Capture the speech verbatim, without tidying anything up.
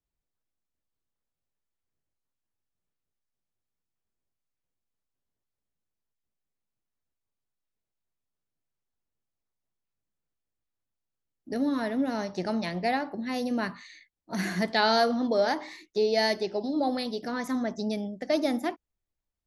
Đúng rồi, đúng rồi, chị công nhận cái đó cũng hay, nhưng mà trời ơi, hôm bữa chị ờ, chị cũng mong men chị coi xong mà chị nhìn tới cái danh sách